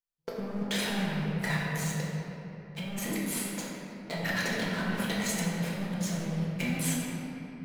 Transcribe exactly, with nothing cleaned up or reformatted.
Entscheiden kannst. Sitzt, dann achte darauf, dass du